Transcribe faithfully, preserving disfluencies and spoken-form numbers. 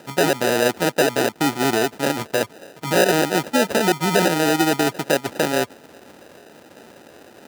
Please read it.